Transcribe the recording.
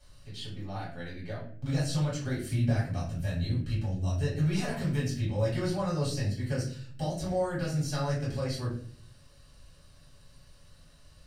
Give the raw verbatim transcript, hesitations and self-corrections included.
It should be live, ready to go. We got so much great feedback about the venue. People loved it. And we had to convince people. Like, it was one of those things because Baltimore doesn't sound like the place where